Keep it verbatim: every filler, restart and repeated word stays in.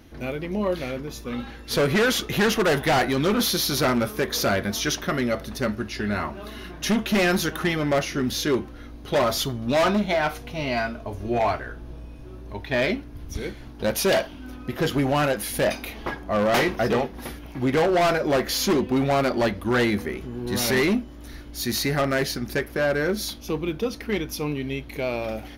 Not anymore, not in this thing. So here's here's what I've got. You'll notice this is on the thick side. It's just coming up to temperature now. Two cans of cream of mushroom soup plus one half can of water. Okay? That's it? That's it. Because we want it thick. All right? I don't we don't want it like soup. We want it like gravy. Right. Do you see? So you see how nice and thick that is? So, but it does create its own unique uh